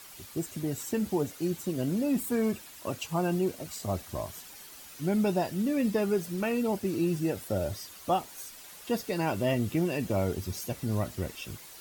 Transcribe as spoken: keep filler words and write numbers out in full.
This can be as simple as eating a new food or trying a new exercise class. Remember that new endeavours may not be easy at first, but just getting out there and giving it a go is a step in the right direction.